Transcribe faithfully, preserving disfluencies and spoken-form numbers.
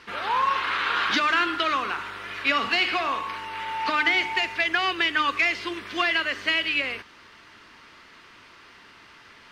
Llorando Lola. Y os dejo con este fenómeno que es un fuera de serie.